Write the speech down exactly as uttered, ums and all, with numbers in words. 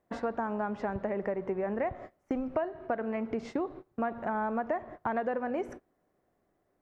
ಶಾಶ್ವತ ಅಂಗಾಂಶ ಅಂತ ಹೇಳಿ ಕರಿತೀವಿ. ಅಂದರೆ ಸಿಂಪಲ್ ಪರ್ಮನೆಂಟ್ ಟಿಶ್ಯೂ ಮತ್ತು ಅನದರ್ ಒನ್ ಈಸ್